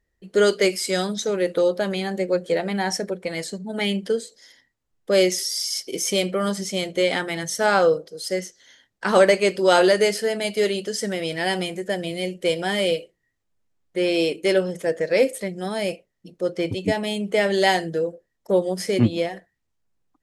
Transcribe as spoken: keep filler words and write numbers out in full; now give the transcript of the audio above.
protección, sobre todo también ante cualquier amenaza, porque en esos momentos, pues siempre uno se siente amenazado. Entonces, ahora que tú hablas de eso de meteoritos, se me viene a la mente también el tema de, de, de los extraterrestres, ¿no? De, hipotéticamente hablando, ¿cómo sería